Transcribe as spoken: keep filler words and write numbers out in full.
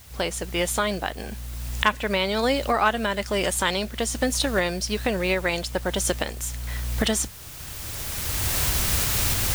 place of the Assign button. After manually or automatically assigning participants to rooms, you can rearrange the participants. Particip